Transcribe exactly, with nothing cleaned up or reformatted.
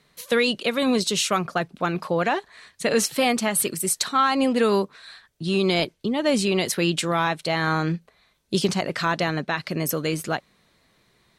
three, everything was just shrunk like one quarter. So it was fantastic. It was this tiny little unit. You know those units where you drive down, you can take the car down the back and there's all these like